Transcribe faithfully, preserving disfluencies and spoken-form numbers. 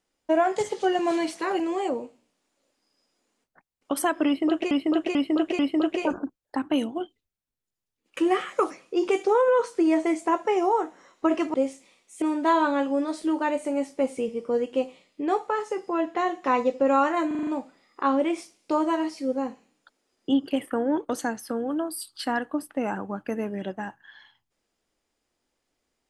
Pero antes ese problema no está de nuevo. O sea, pero yo siento que, Porque, yo siento que, yo porque, siento que, yo porque, siento que está, porque, está peor. claro, y que todos los días está peor. Porque pues, se inundaban algunos lugares en específico de que no pase por tal calle, pero ahora no. Ahora es toda la ciudad. Y que son, o sea, son unos charcos de agua que de verdad